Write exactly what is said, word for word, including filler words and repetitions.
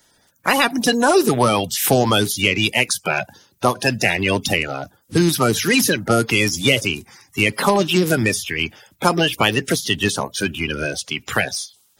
I happen to know the world's foremost Yeti expert, Doctor Daniel Taylor, whose most recent book is Yeti, The Ecology of a Mystery, published by the prestigious Oxford University Press.